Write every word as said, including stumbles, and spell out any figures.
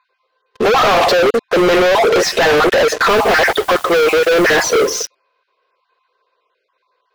More often, the mineral is found as compact or granular masses.